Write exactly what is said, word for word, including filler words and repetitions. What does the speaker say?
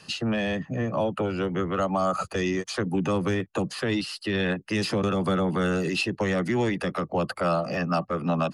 Prosiliśmy o to, żeby w ramach tej przebudowy to przejście pieszo-rowerowe się pojawiło i taka kładka na pewno na